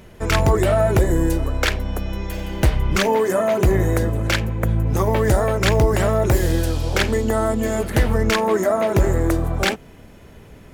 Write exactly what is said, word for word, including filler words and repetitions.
Know you're libre, know you're libre, know you're, know you're libre. У меня нет гривы, но я libre.